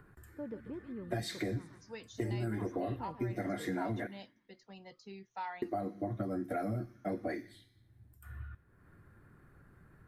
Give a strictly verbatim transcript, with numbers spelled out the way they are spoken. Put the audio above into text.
Tashkent té un aeroport internacional principal porta d'entrada al país.